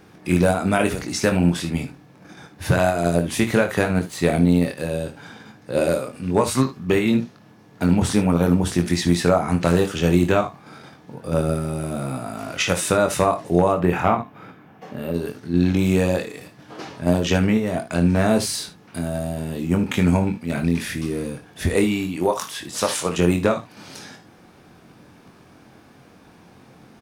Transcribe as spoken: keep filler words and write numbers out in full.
إلى معرفة الإسلام والمسلمين. فالفكرة كانت يعني الوصل بين المسلم والغير المسلم في سويسرا عن طريق جريدة شفافة واضحة لجميع الناس يمكنهم يعني في في أي وقت يتصفوا الجريدة